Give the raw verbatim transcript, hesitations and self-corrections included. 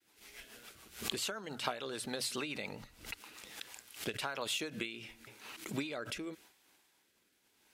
The sermon title is misleading. The title should be, We Are Too